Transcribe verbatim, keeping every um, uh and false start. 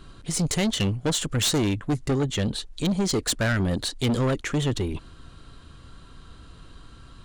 His intention was to proceed with diligence in his experiments in electricity.